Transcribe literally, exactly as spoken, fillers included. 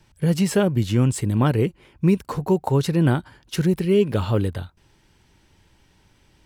ᱨᱟᱡᱤᱥᱟ ᱵᱤᱡᱚᱭᱚᱱ cinema ᱨᱮ ᱢᱤᱫ ᱠᱷᱳ ᱠᱷᱳ ᱠᱳᱪ ᱨᱮᱱᱟᱜ ᱪᱩᱨᱤᱛ ᱨᱮᱭ ᱜᱟᱦᱟᱣ ᱞᱮᱫᱟ ᱾